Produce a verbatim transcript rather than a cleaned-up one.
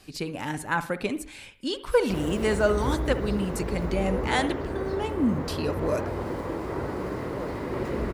as Africans. Equally, there's a lot that we need to condemn and plenty of work